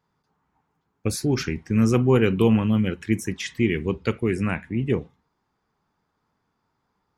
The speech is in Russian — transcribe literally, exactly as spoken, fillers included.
Послушай, ты на заборе дома номер тридцать четыре вот такой знак видел?